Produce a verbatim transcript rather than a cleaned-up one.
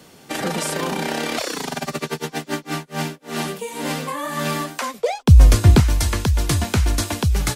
for the soul.